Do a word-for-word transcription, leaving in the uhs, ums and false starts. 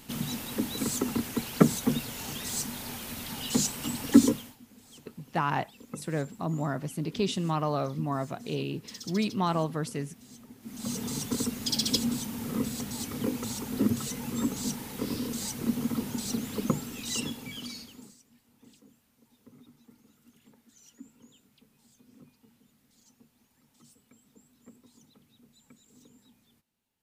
that sort of a more of a syndication model or more of a REIT model versus